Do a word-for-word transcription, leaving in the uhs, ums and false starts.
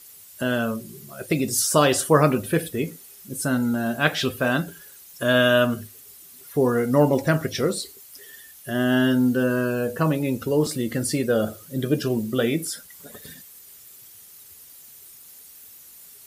um, I think it's size four hundred fifty. It's an uh, axial fan um, for normal temperatures. And uh, coming in closely, you can see the individual blades.